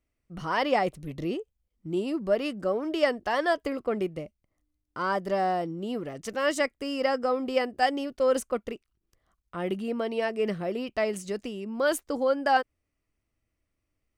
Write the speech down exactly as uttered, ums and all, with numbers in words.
ಭಾರಿ ಆಯ್ತ್ ಬಿಡ್ರಿ, ನೀವ್ ಬರೀ ಗೌಂಡಿ ಅಂತ ನಾ ತಿಳ್ಕೊಂಡಿದ್ದೆ, ಆದ್ರ ನೀವ್ ರಚನಾಶಕ್ತಿ ಇರ ಗೌಂಡಿ ಅಂತ ನೀವ್ ತೋರಸ್ಕೊಟ್ರಿ. ಅಡ್ಗಿ ಮನ್ಯಾಗಿನ್ ಹಳೀ ಟೈಲ್ಸ್ ಜೊತಿ ಮಸ್ತ್ ಹೊಂದ.